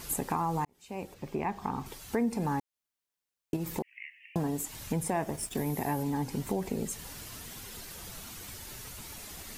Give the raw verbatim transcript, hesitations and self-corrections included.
cigar-like shape of the aircraft bring to mind B four bombers in service during the early nineteen forties.